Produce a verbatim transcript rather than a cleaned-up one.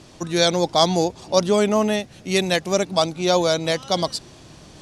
जो है ना वो कम हो और जो इन्होंने ये नेटवर्क बंद किया हुआ है, नेट का मकसद